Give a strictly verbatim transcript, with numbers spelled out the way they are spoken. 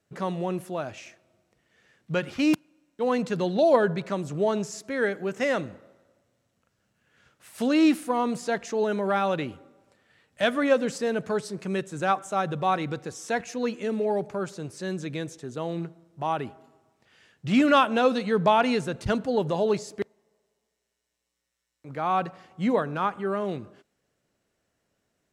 become one flesh. But he joined to the Lord becomes one spirit with Him. Flee from sexual immorality. Every other sin a person commits is outside the body, but the sexually immoral person sins against his own body. Do you not know that your body is a temple of the Holy Spirit? God, you are not your own.